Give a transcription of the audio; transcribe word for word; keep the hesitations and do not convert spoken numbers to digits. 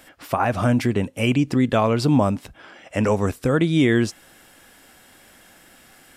five hundred eighty-three dollars a month, and over thirty years,